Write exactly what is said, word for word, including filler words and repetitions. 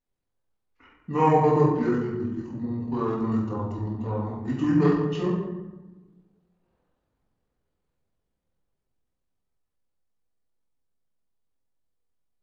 No, vado a piedi perché comunque non è tanto lontano. E tu invece?